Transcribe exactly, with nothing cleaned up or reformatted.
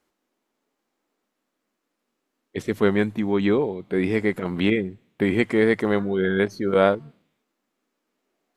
Ese fue mi antiguo yo. Te dije que cambié. Te dije que desde que me mudé de ciudad.